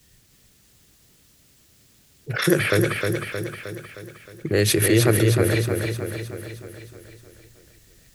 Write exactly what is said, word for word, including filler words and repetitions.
ماشي، في حد.